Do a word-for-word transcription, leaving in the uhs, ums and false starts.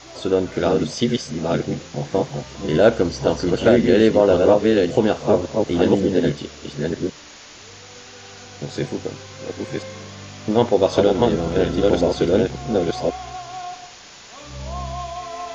se donne que la reine aussi vite, il m'a répondu, enfin. Et là, comme c'était un peu motivé, il est allé voir la Barbie la première fois, et il a mis une pénalité. Donc c'est fou, quoi. Il a bouffé. Non, pour Barcelone, il y a un pénalité pour Barcelone. Non, je serai.